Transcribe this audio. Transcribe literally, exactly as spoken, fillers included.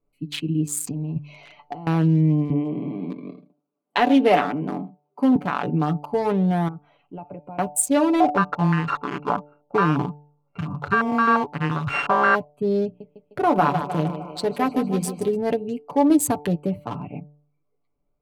difficilissimi. Ehm, arriveranno con calma, con la preparazione e con lo studio. Quindi tranquilli, rilassati, provate, cercate di esprimervi come sapete fare.